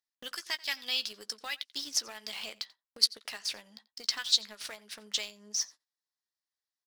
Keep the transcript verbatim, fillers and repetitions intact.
"Look at that young lady with the white beads around her head," whispered Catherine, detaching her friend from James.